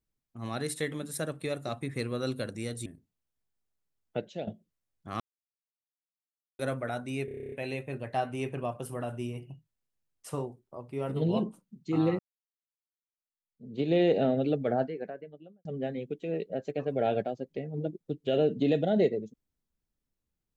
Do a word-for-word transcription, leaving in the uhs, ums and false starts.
हमारे स्टेट में तो सर अब की बार काफी फेरबदल कर दिया जी। अच्छा। हाँ, अगर अब बढ़ा दिए, पहले फिर घटा दिए फिर वापस बढ़ा दिए, तो अब की बार तो मतलब बहुत। जिले, हाँ, जिले अ, मतलब बढ़ा दिए घटा दिए, मतलब मैं समझा नहीं कुछ, ऐसे कैसे बढ़ा घटा सकते हैं, मतलब कुछ ज्यादा जिले बना देते हैं कुछ।